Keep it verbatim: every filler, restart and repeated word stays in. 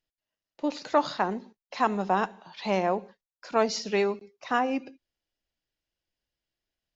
Pwll Crochan, camfa, rhew, croesryw, caib.